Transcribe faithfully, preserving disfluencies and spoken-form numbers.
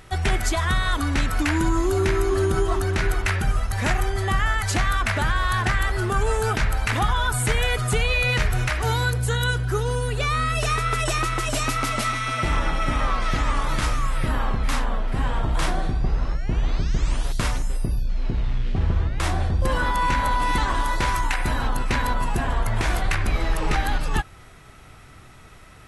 Kejam itu karena cabaranmu positif untukku, ya ya ya ya. Kau kau kau kau